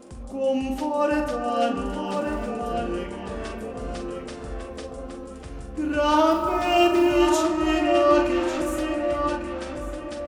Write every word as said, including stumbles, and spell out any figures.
Conforta